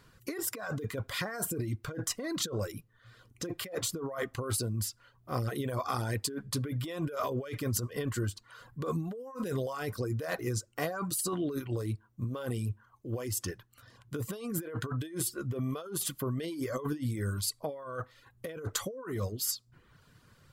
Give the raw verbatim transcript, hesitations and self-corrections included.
it's got the capacity potentially to catch the right person's, uh, you know, eye, to, to begin to awaken some interest. But more than likely, that is absolutely money wasted. The things that have produced the most for me over the years are editorials